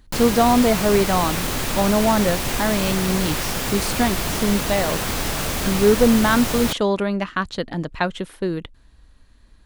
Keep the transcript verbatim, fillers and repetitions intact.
Till dawn they hurried on. Oh, no wonder, carrying Eunice, whose strength soon failed, and Reuben manfully shouldering the hatchet and the pouch of food.